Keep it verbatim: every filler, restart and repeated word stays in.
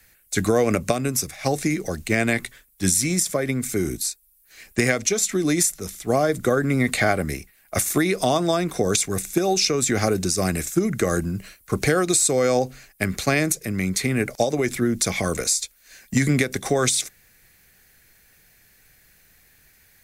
to grow an abundance of healthy, organic, disease-fighting foods. They have just released the Thrive Gardening Academy, a free online course where Phil shows you how to design a food garden, prepare the soil, and plant and maintain it all the way through to harvest. You can get the course